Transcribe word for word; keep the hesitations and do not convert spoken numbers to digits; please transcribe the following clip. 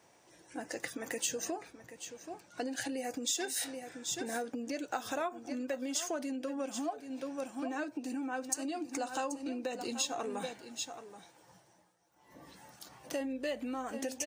هكا كيف ما كتشوفوا ما كتشوفوا غادي نخليها تنشف نعاود ندير الاخرى من بعد ما ينشفوا غادي ندورهم ندورهم ونعاود ندهنهم عاوتاني ونتلاقاو من بعد ان شاء الله ان شاء الله. حتى من بعد ما درت